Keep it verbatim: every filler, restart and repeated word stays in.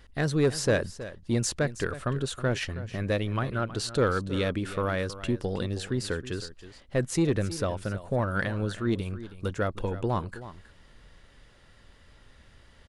As we have said, the inspector, from discretion, and that he might not disturb the Abbé Faria's pupil in his researches, had seated himself in a corner and was reading Le Drapeau Blanc.